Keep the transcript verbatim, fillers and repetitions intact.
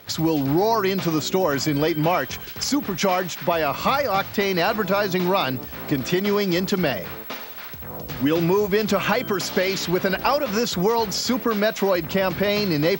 will roar into the stores in late March, supercharged by a high-octane advertising run continuing into May. We'll move into hyperspace with an out-of-this-world Super Metroid campaign in April.